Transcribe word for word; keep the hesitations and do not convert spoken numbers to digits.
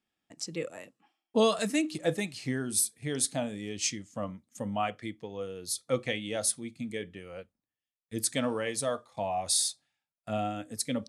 to do it. Well, I think I think here's here's kind of the issue from from my people is, okay, yes, we can go do it. It's going to raise our costs. Uh, it's going to